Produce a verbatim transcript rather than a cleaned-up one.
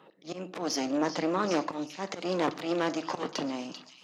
Gli impose il matrimonio con Caterina I di Courtenay.